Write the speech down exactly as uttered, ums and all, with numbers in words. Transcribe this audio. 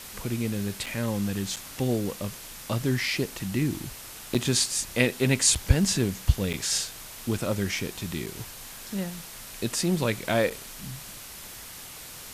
putting it in a town that is full of other shit to do. It's just an expensive place with other shit to do. Yeah. It seems like I...